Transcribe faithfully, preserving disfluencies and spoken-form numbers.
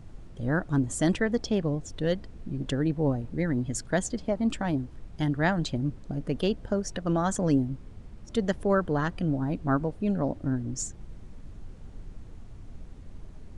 There on the center of the table stood the dirty boy, rearing his crested head in triumph, and round him, like the gate-post of a mausoleum, stood the four black and white marble funeral urns.